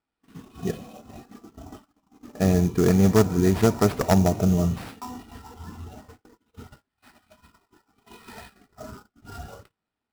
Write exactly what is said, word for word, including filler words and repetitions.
Yeah. And to enable the laser, press the on button once.